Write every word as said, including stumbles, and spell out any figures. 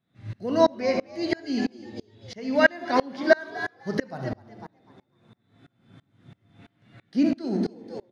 কোনো ব্যক্তি যদি সেই ওয়ার্ডের কাউন্সিলর হতে পারে, কিন্তু